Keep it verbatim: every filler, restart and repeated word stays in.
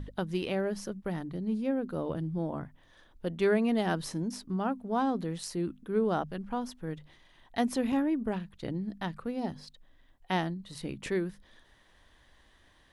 of the heiress of Brandon a year ago and more, but during an absence Mark Wylder's suit grew up and prospered, and Sir Harry Bracton acquiesced, and, to say truth,